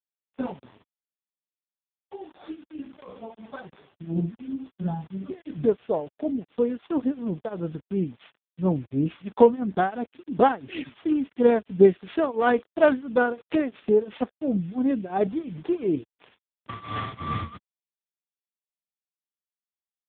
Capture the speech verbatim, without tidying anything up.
Pessoal, como foi o seu resultado do quiz? Não deixe de comentar aqui embaixo. Se inscreve, deixe seu like para ajudar a crescer essa comunidade geek.